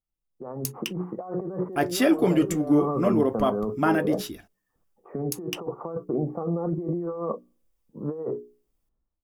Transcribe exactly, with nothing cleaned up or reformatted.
Achiel kuom jotugo noluoro pap mana dichiel. Çünkü çok farklı insanlar geliyor ve